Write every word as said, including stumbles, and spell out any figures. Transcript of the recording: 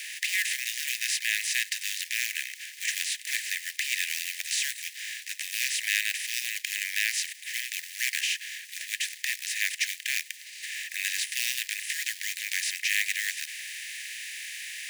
appeared from the little this man said to those about him, which was quickly repeated all over the circle, that the lost man had fallen upon a mass of crumbled rubbish with which the pit was half choked up, and that his fall had been further broken by some jagged earth.